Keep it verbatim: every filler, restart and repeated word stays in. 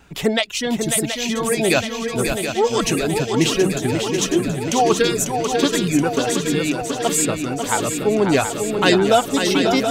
Connection to securing a fraudulent admission to daughters to the University of Southern California. I love that she did